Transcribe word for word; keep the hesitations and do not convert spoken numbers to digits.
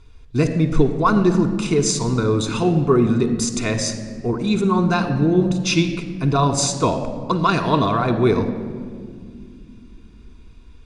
Let me put one little kiss on those Holmbury lips, Tess, or even on that warmed cheek, and I'll stop. On my honour, I will.